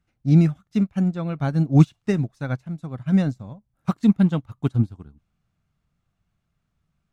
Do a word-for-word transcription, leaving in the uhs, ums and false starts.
이미 확진 판정을 받은 오십 대 목사가 참석을 하면서 확진 판정 받고 참석을 해요.